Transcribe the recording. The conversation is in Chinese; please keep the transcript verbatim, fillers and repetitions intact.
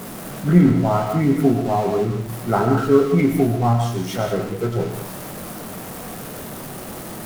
绿花玉凤花为兰科玉凤花属下的一个种。